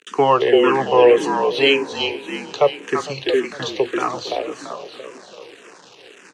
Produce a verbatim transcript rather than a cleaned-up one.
scored in Middleborough's James Cup defeat to Crystal Palace.